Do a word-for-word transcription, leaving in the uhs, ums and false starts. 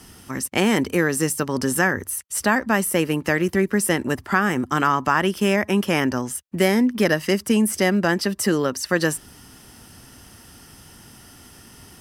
and irresistible desserts. Start by saving thirty-three percent with Prime on all body care and candles. Then get a fifteen stem bunch of tulips for just